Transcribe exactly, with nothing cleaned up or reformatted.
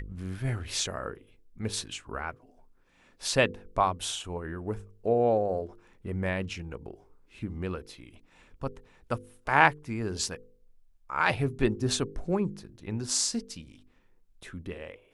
"Very sorry, Missus Rattle," said Bob Sawyer with all imaginable humility, "but the fact is that I have been disappointed in the city today."